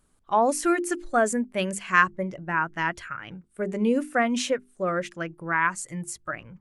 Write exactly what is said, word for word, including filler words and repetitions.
All sorts of pleasant things happened about that time, for the new friendship flourished like grass in spring.